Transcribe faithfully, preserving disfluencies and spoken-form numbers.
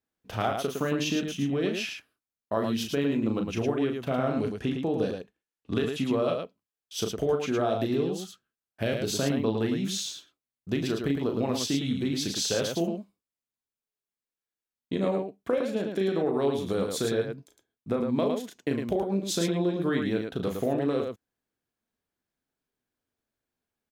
types of friendships you wish? Are you spending the majority of time with people that lift you up, support your ideals, have the same beliefs? These are people that want to see you be successful. You know, President Theodore Roosevelt said, the most important single ingredient to the formula of